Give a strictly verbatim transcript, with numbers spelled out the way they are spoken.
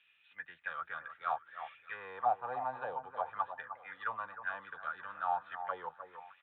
進めていきたいわけなんですが、えー、まあサラリーマン時代を僕は経まして、いろんなね悩みとかいろんな失敗を